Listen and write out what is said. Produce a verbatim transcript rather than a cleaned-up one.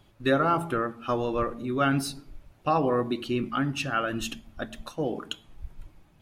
Thereafter, however, Yuan's power became unchallenged at court.